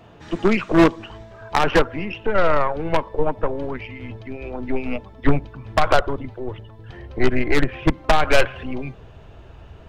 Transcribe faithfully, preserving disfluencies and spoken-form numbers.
do esgoto. Haja vista uma conta hoje de um, de um, de um pagador de imposto. Ele, ele se paga assim um